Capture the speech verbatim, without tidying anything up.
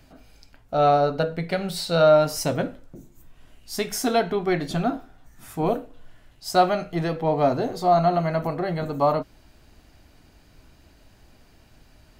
uh, that becomes uh, seven. six la two போய்டுச்சுனா four, seven இது போகாது. So அதனால நம்ம என்ன பண்றோம், இங்க இருந்து பார்